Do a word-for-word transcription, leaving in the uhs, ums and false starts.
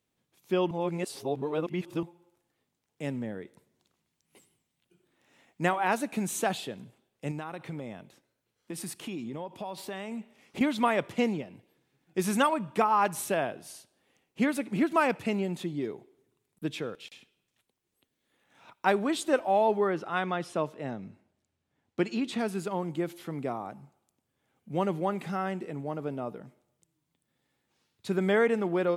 filled and married. Now, as a concession and not a command, this is key. You know what Paul's saying? Here's my opinion. This is not what God says. Here's, a, here's my opinion to you, the church. I wish that all were as I myself am, but each has his own gift from God, one of one kind and one of another. To the married and the widow,